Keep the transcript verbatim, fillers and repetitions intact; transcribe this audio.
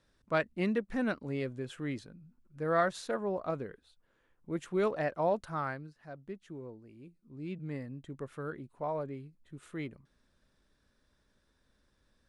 But independently of this reason, there are several others, which will at all times habitually lead men to prefer equality to freedom.